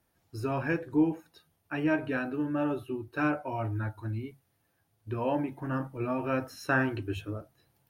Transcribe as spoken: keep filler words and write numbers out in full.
زاهد گفت اگر گندم مرا زودتر آرد نکنی دعا میکنم الاغت سنگ بشود.